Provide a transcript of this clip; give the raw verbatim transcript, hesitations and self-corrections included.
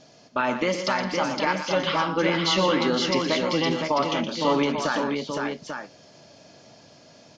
By this time, some captured Hungarian soldiers defected and fought on the Soviet side.